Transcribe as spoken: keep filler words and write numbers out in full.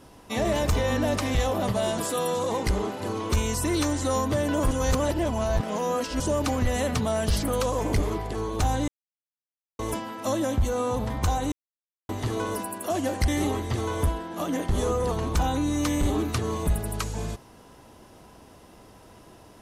Ici you so menu we the one oh she so muller ma show. Oh yo yo, ay oh yo yo, oh yo yo, ay.